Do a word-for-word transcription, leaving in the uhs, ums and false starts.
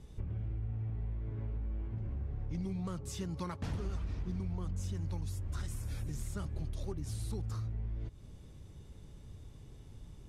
Ils nous maintiennent dans la peur, ils nous maintiennent dans le stress, les uns contre les autres.